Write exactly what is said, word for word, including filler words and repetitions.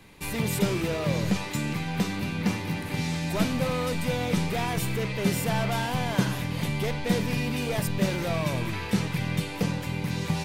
Soy yo. Cuando llegaste pensaba que pedirías perdón.